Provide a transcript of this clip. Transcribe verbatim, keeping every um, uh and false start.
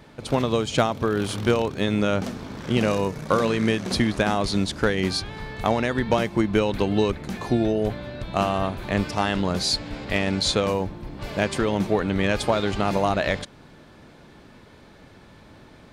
It's one of those choppers built in the, you know, early mid two thousands craze. I want every bike we build to look cool uh, and timeless, and so that's real important to me. That's why there's not a lot of extra.